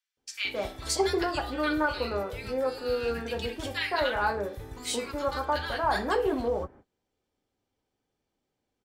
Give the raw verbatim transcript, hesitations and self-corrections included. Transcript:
で、もしなんかいろんなこの留学ができる機会がある募集がかかったら何でも